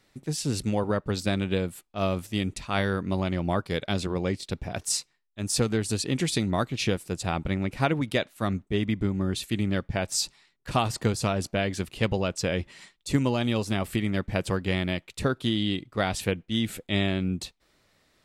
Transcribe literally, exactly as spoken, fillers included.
This is more representative of the entire millennial market as it relates to pets. And so there's this interesting market shift that's happening. Like, how do we get from baby boomers feeding their pets Costco-sized bags of kibble, let's say, to millennials now feeding their pets organic turkey, grass-fed beef, and